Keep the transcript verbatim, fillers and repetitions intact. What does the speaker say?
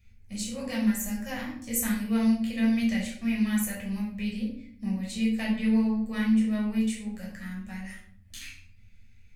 Ekibuga Masaka kisangibwa mu kilomita kikumi mu asatu mu bbiri mu bukiikaddyo bw'obugwanjuba bw'ekibuga Kampala.